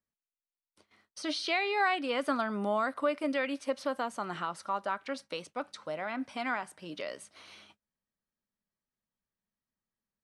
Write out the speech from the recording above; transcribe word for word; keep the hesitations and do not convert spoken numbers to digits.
So share your ideas and learn more quick and dirty tips with us on the House Call Doctors Facebook, Twitter, and Pinterest pages.